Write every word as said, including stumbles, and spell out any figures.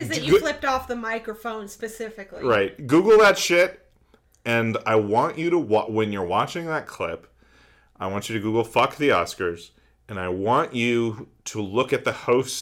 Is that you Go- flipped off the microphone specifically. Right. Google that shit, and I want you to, wa- when you're watching that clip, I want you to Google fuck the Oscars, and I want you to look at the host